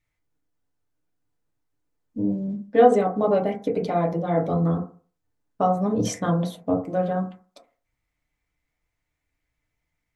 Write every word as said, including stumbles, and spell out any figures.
Hmm, biraz yapma bebek gibi geldiler bana. Fazla mı işlemli suratları?